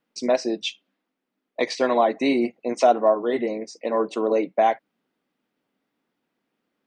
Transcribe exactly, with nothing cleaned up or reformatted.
message external I D inside of our ratings in order to relate back